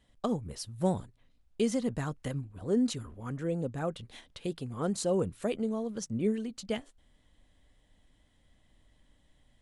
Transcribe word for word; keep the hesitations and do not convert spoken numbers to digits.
"Oh, Miss Vaughn, is it about them Wellands you're wandering about and taking on so and frightening all of us nearly to death?"